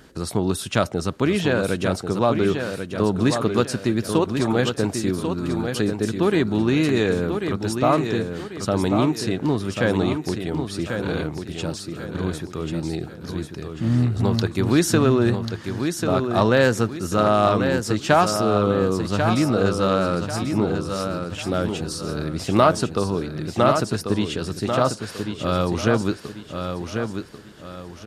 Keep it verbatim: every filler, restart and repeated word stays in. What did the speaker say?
Засновували сучасне Запоріжжя радянською владою, то близько двадцять відсотків мешканців цієї території були протестанти, саме німці. Ну, звичайно, їх потім всіх під час Другої світової війни звідти знов-таки виселили. Так, але за, за цей час, взагалі, за, ну, починаючи з вісімнадцятого і дев'ятнадцятого сторіччя, за цей час вже